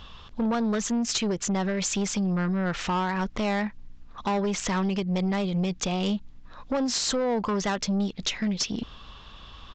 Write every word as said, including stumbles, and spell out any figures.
When one listens to its never-ceasing murmur far out there, always sounding at midnight and midday, one's soul goes out to meet eternity.